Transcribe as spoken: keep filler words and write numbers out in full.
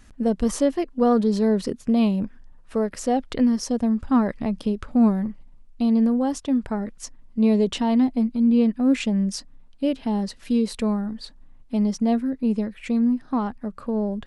The Pacific well deserves its name, for except in the southern part at Cape Horn, and in the western parts, near the China and Indian Oceans, it has few storms, and is never either extremely hot or cold.